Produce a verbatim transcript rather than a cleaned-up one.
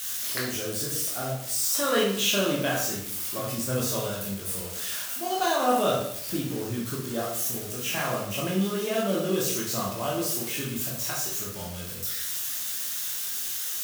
Paul Joseph, uh, selling Shirley Bassey like he's never sold anything before. What about other people who could be up for the challenge? I mean, Leona Lewis, for example, I always thought she would be fantastic for a Bond movie.